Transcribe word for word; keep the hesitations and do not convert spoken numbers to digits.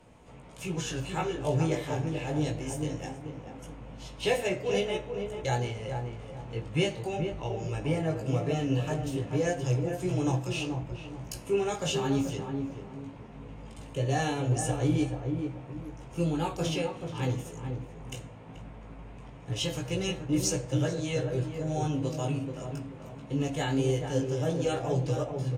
في بشرة حمل أو هي حامل حاليا بإذن الله. شايف هيكون هنا يعني يعني بيتكم أو ما بينك وما بين حد في البيت هيكون في مناقشة، في مناقشة عنيفة، كلام وزعيق، في مناقشة عنيفة. أنا شايفك هنا نفسك تغير الكون بطريقة إنك يعني تغير أو